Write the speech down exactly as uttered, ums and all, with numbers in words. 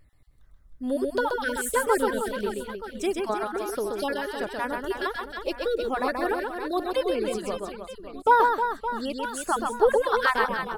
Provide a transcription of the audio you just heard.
ମୁଁ ତ ଆଶା କରିନଥିଲି ଯେ ଗରମ ଶୌଚାଳୟ ଚଟାଣ ଥିବା ଏକ ଭଡ଼ା ଘର ମୋତେ ମିଳିଯିବ। ବାଃ, ଇଏ ତ ସମ୍ପୂର୍ଣ୍ଣ ଆରାମ।